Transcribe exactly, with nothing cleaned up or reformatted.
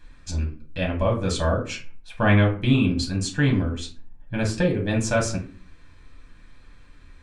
and above this arch sprang up beams and streamers in a state of incessant